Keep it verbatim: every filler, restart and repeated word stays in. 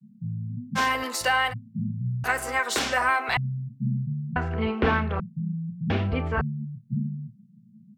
Meilenstein, dreizehn Jahre Schule haben erst lang dort die Zeit